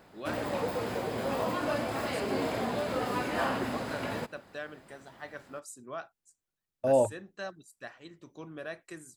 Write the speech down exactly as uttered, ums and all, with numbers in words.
واحد انت بتعمل كذا حاجة في نفس الوقت، اه. بس انت مستحيل تكون مركز